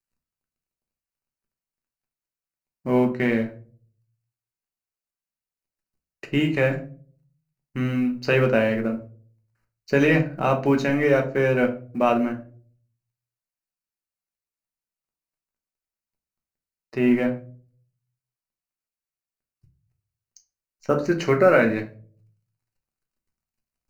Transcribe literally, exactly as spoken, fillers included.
Okay. ठीक है। हम्म, सही बताया एकदम। चलिए, आप पूछेंगे या फिर बाद में? ठीक है। सबसे छोटा राज्य?